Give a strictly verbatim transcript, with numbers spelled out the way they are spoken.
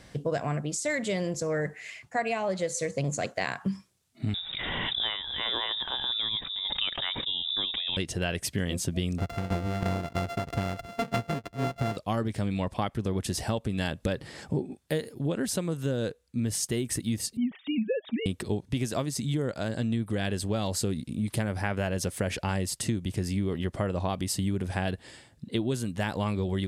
people that want to be surgeons or cardiologists or things like that. To that experience of being are becoming more popular, which is helping that. But what are some of the mistakes that you've seen make? Because obviously you're a, a new grad as well, so you kind of have that as a fresh eyes too, because you are, you're part of the hobby. So you would have had, it wasn't that long ago where you